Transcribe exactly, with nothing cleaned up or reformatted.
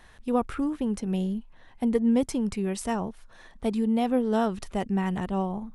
You are proving to me and admitting to yourself that you never loved that man at all.